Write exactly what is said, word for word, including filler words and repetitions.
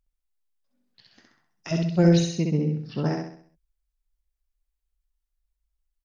Adversity fled.